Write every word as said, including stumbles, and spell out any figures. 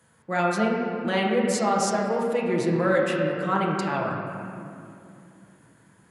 Rousing, Lanyard saw several figures emerge from the conning tower.